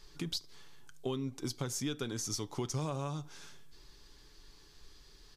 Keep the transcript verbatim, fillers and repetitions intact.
gibst und es passiert, dann ist es so kurz, haha.